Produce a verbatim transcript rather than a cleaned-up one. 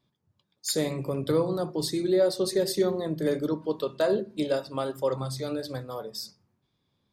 Se encontró una posible asociación entre el grupo total y las malformaciones menores.